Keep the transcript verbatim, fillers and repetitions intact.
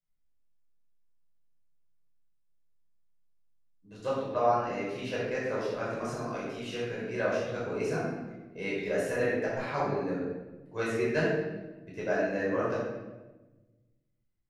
بالضبط، وطبعًا آآ في شركات لو اشتغلت مثلًا آي تي في شركة كبيرة أو شركة كويسة، آآ بتبقى الsalary بتاعها وال كويس جدًا، بتبقى ال المرتب